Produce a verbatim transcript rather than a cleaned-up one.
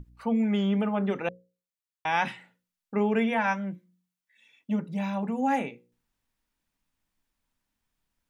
พรุ่งนี้มันวันหยุดแล้วนะรู้หรือยังหยุดยาวด้วย